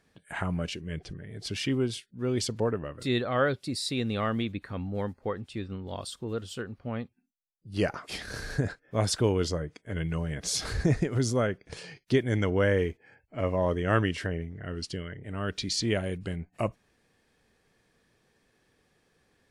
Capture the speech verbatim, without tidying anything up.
how much it meant to me. And so she was really supportive of it. Did R O T C and the Army become more important to you than law school at a certain point? Yeah. Law school was like an annoyance. It was like getting in the way of all the Army training I was doing. In R O T C, I had been up